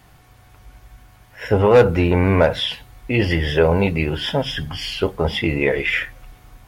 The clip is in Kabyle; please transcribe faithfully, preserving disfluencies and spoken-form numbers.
Tebɣa-d yemma-s izegzawen i d-yusan seg ssuq n Sidi Ɛic.